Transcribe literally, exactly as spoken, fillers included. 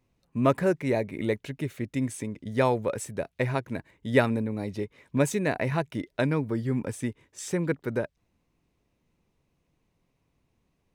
ꯃꯈꯜ ꯀꯌꯥꯒꯤ ꯏꯂꯦꯛꯇ꯭ꯔꯤꯛꯀꯤ ꯐꯤꯇꯤꯡꯁꯤꯡ ꯌꯥꯎꯕ ꯑꯁꯤꯗ ꯑꯩꯍꯥꯛꯅ ꯌꯥꯝꯅ ꯅꯨꯡꯉꯥꯏꯖꯩ ꯫ ꯃꯁꯤꯅ ꯑꯩꯍꯥꯛꯀꯤ ꯑꯅꯧꯕ ꯌꯨꯝ ꯑꯁꯤ ꯁꯦꯝꯒꯠꯄꯗ